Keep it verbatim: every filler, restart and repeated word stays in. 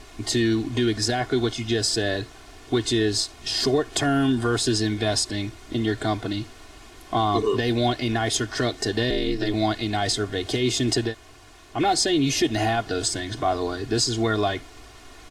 to do exactly what you just said, which is short-term versus investing in your company. Um, mm-hmm. They want a nicer truck today. They want a nicer vacation today. I'm not saying you shouldn't have those things, by the way. This is where, like,